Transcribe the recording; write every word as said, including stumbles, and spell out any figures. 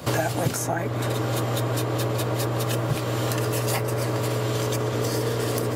that looks like.